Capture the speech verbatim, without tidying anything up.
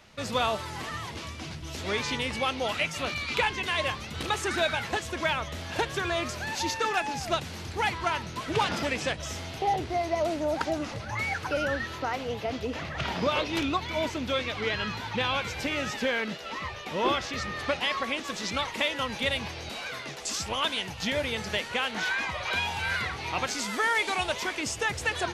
as well. Three, she needs one more. Excellent. Gungeonator misses her but hits the ground, hits her legs. She still doesn't slip. Great run. one twenty-six. Yeah, that was awesome. Getting all slimy and gungy. Well, you looked awesome doing it, Rhiannon. Now it's Tia's turn. Oh, she's a bit apprehensive. She's not keen on getting slimy and dirty into that gunge. Oh, but she's very good on the tricky sticks. That's a